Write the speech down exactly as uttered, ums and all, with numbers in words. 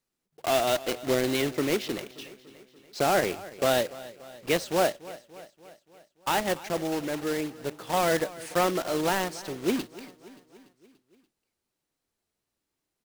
Uh, we're in the information age. Sorry, but guess what? I have trouble remembering the card from last week.